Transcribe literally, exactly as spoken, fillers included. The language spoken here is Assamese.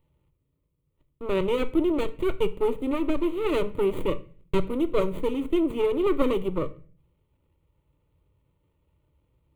মানে আপুনি মাত্ৰ একৈশ দিনৰ বাবেহে আৰাম কৰিছে। আপুনি পঞ্চল্লিছ দিন জিৰণি ল'ব লাগিব।